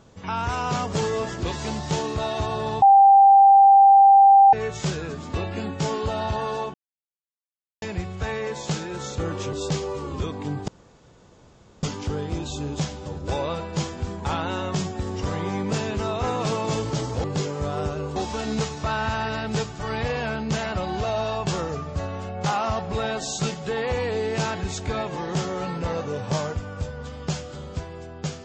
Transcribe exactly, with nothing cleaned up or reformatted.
I was looking for love faces, looking for love many faces, searching, looking for traces of what I'm dreaming of. Open your eyes, hoping to find a friend and a lover. I'll bless the day I discover another heart